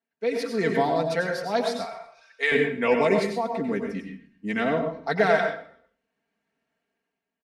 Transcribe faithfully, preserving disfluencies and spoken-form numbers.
basically a voluntarist lifestyle, and nobody's fucking with you. You know, I got